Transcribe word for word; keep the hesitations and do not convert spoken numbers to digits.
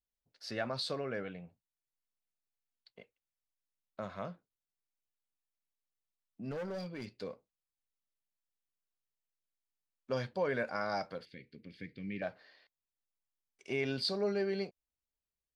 Se llama Solo Leveling. Eh, Ajá. ¿No lo has visto? Los spoilers. Ah, perfecto, perfecto. Mira, el Solo Leveling.